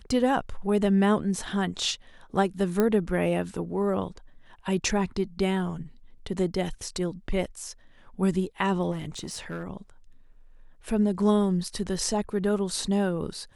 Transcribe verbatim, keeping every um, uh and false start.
picked it up where the mountains hunch like the vertebrae of the world. I tracked it down to the death-stilled pits where the avalanche is hurled. From the gloams to the sacerdotal snows,